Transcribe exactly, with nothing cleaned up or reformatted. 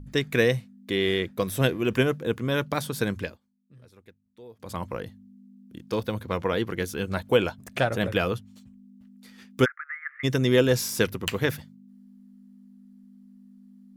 gente cree que cuando son, el, primer, el primer paso es ser empleado. Es lo que todos pasamos por ahí. Y todos tenemos que pasar por ahí porque es, es una escuela, claro, ser claro. empleados. Pero el siguiente nivel es ser tu propio jefe.